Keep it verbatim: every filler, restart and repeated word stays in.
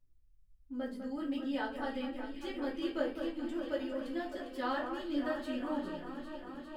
मजदूर मिगी आखा दे न जे मती बरखें मूजब परियोजना च चार म्हीनें दा चिर होग।